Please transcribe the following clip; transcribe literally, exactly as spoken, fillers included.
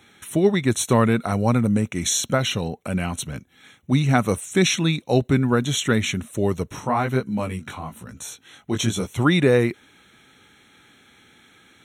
Before we get started, I wanted to make a special announcement. We have officially opened registration for the Private Money Conference, which is a three-day